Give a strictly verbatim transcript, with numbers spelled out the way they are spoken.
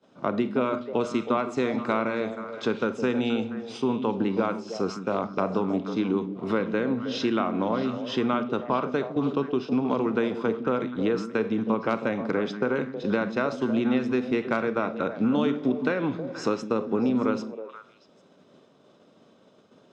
Adică o situație în care cetățenii sunt obligați să stea la domiciliu. Vedem și la noi și în altă parte cum totuși numărul de infectări este din păcate în creștere și de aceea subliniez de fiecare dată. Noi putem să stăpânim răspunsul